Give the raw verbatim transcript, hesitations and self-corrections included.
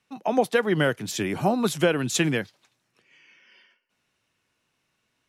almost every American city, homeless veterans sitting there.